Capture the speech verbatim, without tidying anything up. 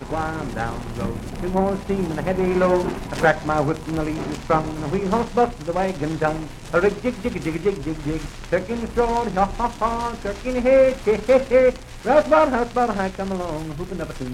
I'm down the road, two-horse team and a heavy load. I crack my whip and the leaves are strung, and the wheel-horse busts the wagon tongue. A rig, jig, jig, jig, jig, jig, jig. Turkey in the straw, ha, ha, ha. Turkey in the hay, hey, hey, hey. Rouse about, house about, I come along, hooping up a tune.